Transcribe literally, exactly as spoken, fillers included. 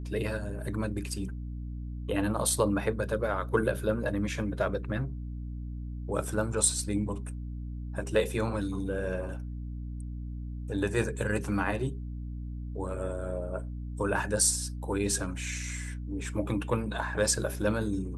تلاقيها اجمد بكتير. يعني انا اصلا بحب اتابع كل افلام الانيميشن بتاع باتمان وافلام جاستس ليج برضه. هتلاقي فيهم ال ال- الريتم عالي و... والاحداث كويسه، مش مش ممكن تكون احداث الافلام